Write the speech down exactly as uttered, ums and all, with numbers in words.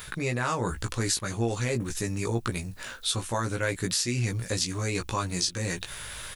It took me an hour to place my whole head within the opening, so far that I could see him as he lay upon his bed.